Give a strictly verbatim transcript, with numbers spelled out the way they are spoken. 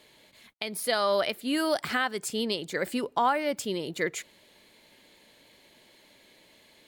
And so if you have a teenager, if you are a teenager,